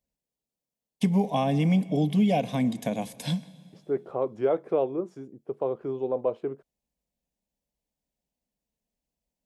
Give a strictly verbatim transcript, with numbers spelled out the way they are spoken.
Ki bu alemin olduğu yer hangi tarafta? İşte ka- diğer krallığın siz ittifakınız olan başka bir